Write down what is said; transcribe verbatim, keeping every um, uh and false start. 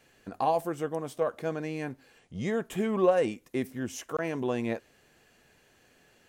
and offers are going to start coming in. You're too late if you're scrambling at